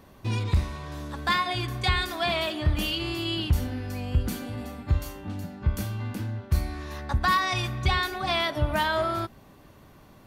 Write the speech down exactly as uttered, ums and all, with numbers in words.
I follow you down the way you lead me. I follow you down where the road